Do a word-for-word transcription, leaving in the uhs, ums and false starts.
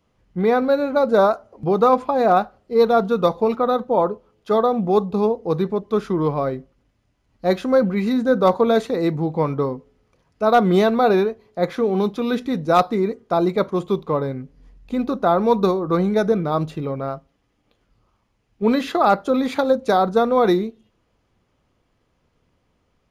মিয়ানমারের রাজা বোদাফায়া এ রাজ্য দখল করার পর চরম বৌদ্ধ আধিপত্য শুরু হয়। একসময় ব্রিটিশদের দখলে আসে এই ভূখণ্ড। তারা মিয়ানমারের একশো উনচল্লিশটি জাতির তালিকা প্রস্তুত করেন, কিন্তু তার মধ্যে রোহিঙ্গাদের নাম ছিল না। উনিশশো আটচল্লিশ সালের চার জানুয়ারি